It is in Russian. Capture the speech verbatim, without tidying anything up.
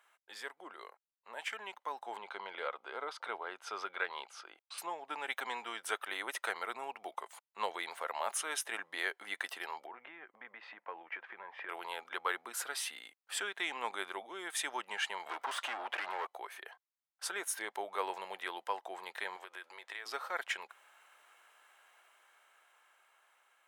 Зергулю. Начальник полковника-миллиардера скрывается за границей. Сноуден рекомендует заклеивать камеры ноутбуков. Новая информация о стрельбе в Екатеринбурге. би би си получит финансирование для борьбы с Россией. Все это и многое другое в сегодняшнем выпуске «Утреннего кофе». Следствие по уголовному делу полковника эм вэ дэ Дмитрия Захарченко.